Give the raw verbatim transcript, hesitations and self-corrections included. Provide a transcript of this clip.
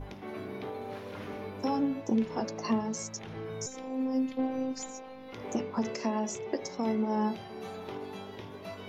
von dem Podcast Soul Mind Waves, der Podcast für Träumer